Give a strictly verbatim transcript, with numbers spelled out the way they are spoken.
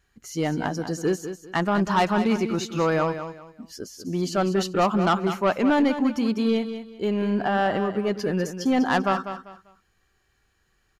Also das ist einfach ein Teil von Risikostreuung. Es ist, wie schon besprochen, nach wie vor immer eine gute Idee, in äh, Immobilien zu investieren, einfach